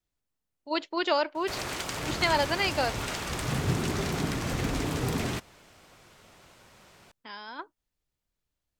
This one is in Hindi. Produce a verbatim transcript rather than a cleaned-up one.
पूछ पूछ और पूछ, पूछने वाला था ना एक और। हाँ।